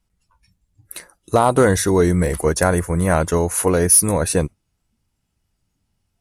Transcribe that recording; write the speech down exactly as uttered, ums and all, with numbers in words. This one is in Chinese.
拉顿是位于美国加利福尼亚州弗雷斯诺县的一个非建制地区。